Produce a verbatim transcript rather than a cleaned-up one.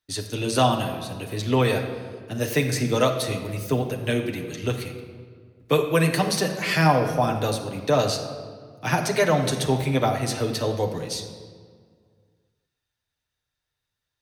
Is of the Lozanos and of his lawyer and the things he got up to when he thought that nobody was looking. But when it comes to how Juan does what he does, I had to get on to talking about his hotel robberies.